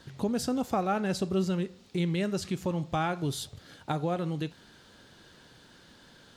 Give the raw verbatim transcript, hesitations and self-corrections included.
Começando a falar, né, sobre as emendas que foram pagos agora no... De...